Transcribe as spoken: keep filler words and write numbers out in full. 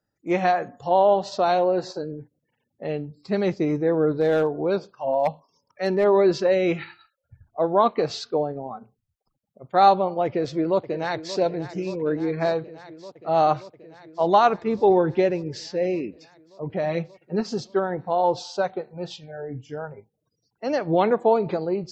You had Paul, Silas, and and Timothy. They were there with Paul, and there was a a ruckus going on. A problem, like as we look in Acts seventeen, where you had uh, a lot of people were getting saved. Okay, and this is during Paul's second missionary journey. Isn't it wonderful? You can lead